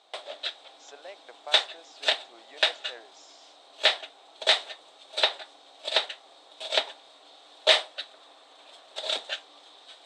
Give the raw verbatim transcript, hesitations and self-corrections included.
Select the fastest way to Eunice Terrace.